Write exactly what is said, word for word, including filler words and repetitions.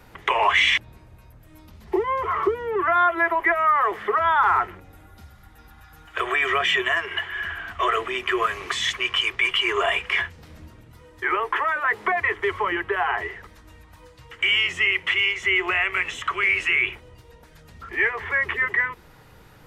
Bosh. Woohoo! Run, little girls, run! Are we rushing in, or are we going sneaky beaky like? You will cry like babies before you die. Easy peasy lemon squeezy. You think you can